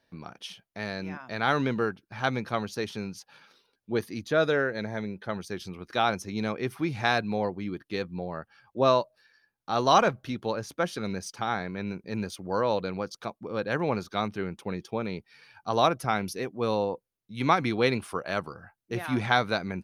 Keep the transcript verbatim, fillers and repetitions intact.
much. And Yeah. and I remembered having conversations with each other and having conversations with God and say, you know, if we had more, we would give more. Well, a lot of people, especially in this time and in this world and what's co- what everyone has gone through in twenty twenty, a lot of times it will, you might be waiting forever if you Yeah. have that